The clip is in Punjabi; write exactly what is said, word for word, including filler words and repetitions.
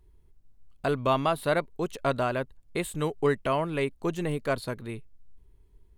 ਅਲਬਾਮਾ ਸਰਬ ਉੱਚ ਅਦਾਲਤ ਇਸ ਨੂੰ ਉਲਟਾਉਣ ਲਈ ਕੁਝ ਨਹੀਂ ਕਰ ਸਕਦੀ।